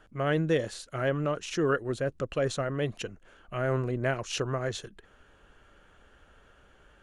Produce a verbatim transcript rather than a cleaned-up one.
Mind this, I am not sure it was at the place I mentioned. I only now surmise it.